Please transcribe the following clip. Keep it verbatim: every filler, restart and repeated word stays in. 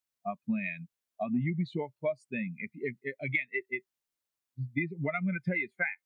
uh, plan. Uh, the Ubisoft Plus thing. If, if, if again, it, it these what I'm going to tell you is fact.